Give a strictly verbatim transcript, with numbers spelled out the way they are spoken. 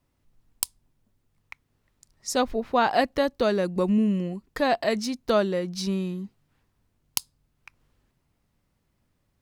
Seƒoƒoa ete tɔ le gbemumu ke edzitɔ le dzĩi.